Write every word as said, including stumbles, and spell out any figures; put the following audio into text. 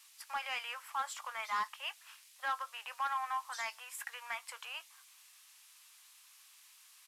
मैले अहिले यो फर्स्ट खोलाई राखे र अब भिडियो बनाउनको लागि स्क्रिनमा एकचोटी